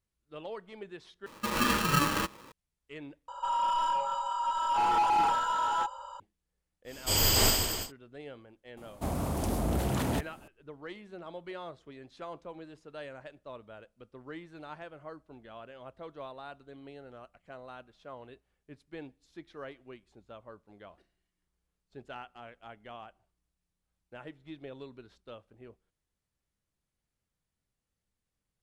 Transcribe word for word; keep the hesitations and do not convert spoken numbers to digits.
the Lord gave me this scripture in and I was to them, and and uh, and I, the reason, I'm gonna be honest with you, and Sean told me this today, and I hadn't thought about it, but the reason I haven't heard from God, and I told you I lied to them men, and I, I kind of lied to Sean. It it's been six or eight weeks since I've heard from God, since I I, I got. Now he gives me a little bit of stuff, and he'll.